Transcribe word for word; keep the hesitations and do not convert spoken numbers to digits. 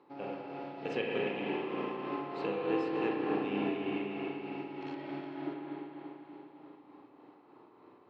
Uh, let's wait for the video. So this clip will be